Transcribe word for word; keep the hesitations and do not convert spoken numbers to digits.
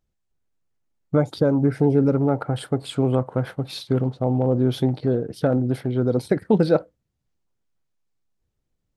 Ben kendi düşüncelerimden kaçmak için uzaklaşmak istiyorum. Sen bana diyorsun ki kendi düşüncelerine kalacaksın.